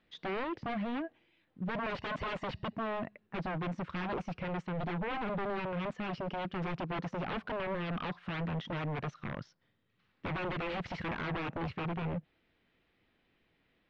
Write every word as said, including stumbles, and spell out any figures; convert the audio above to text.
stellt vorher, würden wir euch ganz herzlich bitten, also wenn es eine Frage ist, ich kann das dann wiederholen, und wenn ihr ein Handzeichen gebt und sagt, ihr wollt es nicht aufgenommen haben, auch fein, dann schneiden wir das raus. Da werden wir da heftig dran arbeiten, ich werde dann